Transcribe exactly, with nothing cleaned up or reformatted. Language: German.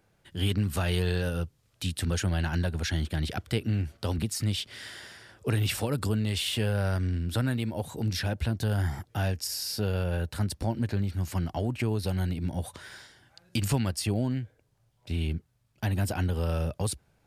reden, weil die zum Beispiel meine Anlage wahrscheinlich gar nicht abdecken. Darum geht's nicht. Oder nicht vordergründig, ähm, sondern eben auch um die Schallplatte als äh, Transportmittel nicht nur von Audio, sondern eben auch Information, die eine ganz andere Ausprägung